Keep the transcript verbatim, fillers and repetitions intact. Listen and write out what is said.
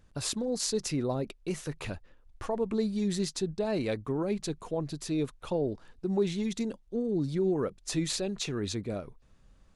A small city like Ithaca probably uses today a greater quantity of coal than was used in all Europe two centuries ago.